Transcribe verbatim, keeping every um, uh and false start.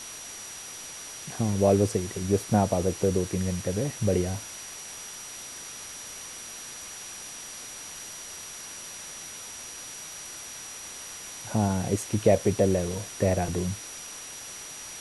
हाँ वॉल्वो सही रहेगी, जिसमें आप आ सकते हो दो तीन घंटे पे बढ़िया। हाँ इसकी कैपिटल है वो देहरादून।